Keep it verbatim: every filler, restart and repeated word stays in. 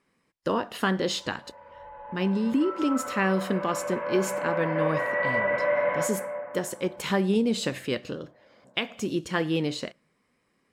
Dort fand es statt. Mein Lieblingsteil von Boston ist aber North End. Das ist das italienische Viertel, echte italienische.